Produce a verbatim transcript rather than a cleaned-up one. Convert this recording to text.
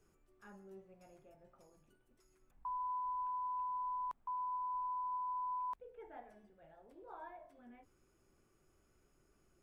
I'm losing any game of Call of Duty. Because I don't do it a lot when I...